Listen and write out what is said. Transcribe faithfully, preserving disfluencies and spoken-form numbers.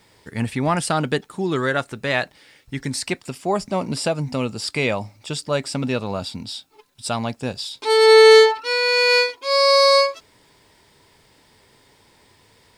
And if you want to sound a bit cooler right off the bat, you can skip the fourth note and the seventh note of the scale, just like some of the other lessons. It sound like this.